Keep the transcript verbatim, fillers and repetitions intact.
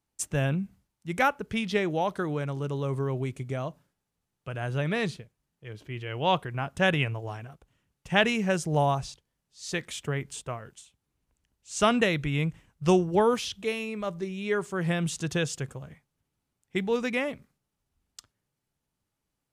then you got the P J Walker win a little over a week ago. But as I mentioned, it was P J Walker, not Teddy in the lineup. Teddy has lost six straight starts. Sunday being the worst game of the year for him statistically. He blew the game.